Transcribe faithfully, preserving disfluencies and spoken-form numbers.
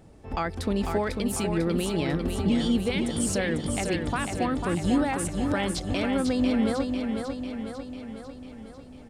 ARC twenty-four in Sibiu, Romania. The event served as a platform for U S, French, and Romanian military